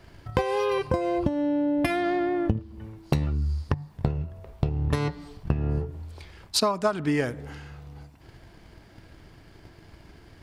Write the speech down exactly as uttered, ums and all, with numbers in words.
So that'd be it.